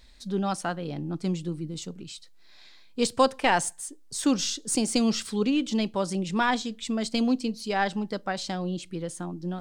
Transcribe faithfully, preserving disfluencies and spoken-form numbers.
do nosso A D N, não temos dúvidas sobre isto. Este podcast surge sem ser uns floridos nem pozinhos mágicos, mas tem muito entusiasmo, muita paixão e inspiração de nós.